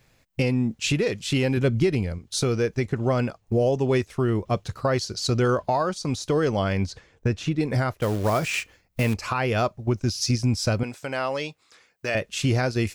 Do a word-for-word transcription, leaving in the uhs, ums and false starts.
And she did. She ended up getting him so that they could run all the way through up to Crisis. So there are some storylines that she didn't have to rush and tie up with the season seven finale, that she has a